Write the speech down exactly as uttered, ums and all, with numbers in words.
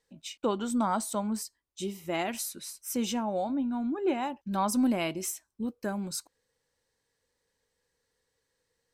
Todos nós somos diversos, seja homem ou mulher. Nós mulheres lutamos